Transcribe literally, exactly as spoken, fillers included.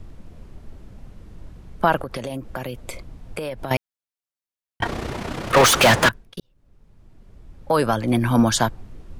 Farkut ja lenkkarit, teepaita, ruskea takki, oivallinen homosappi.